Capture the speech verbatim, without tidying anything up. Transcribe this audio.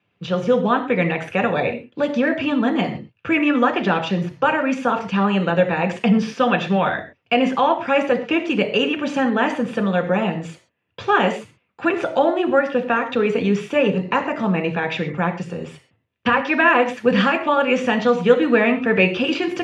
essentials you'll want for your next getaway, like European linen, premium luggage options, buttery soft Italian leather bags, and so much more. And is all priced at fifty to eighty percent less than similar brands. Plus, Quince only works with factories that use safe and ethical manufacturing practices. Pack your bags with high-quality essentials you'll be wearing for vacations to